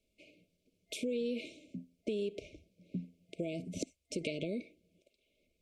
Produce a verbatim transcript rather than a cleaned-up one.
Three deep breaths together.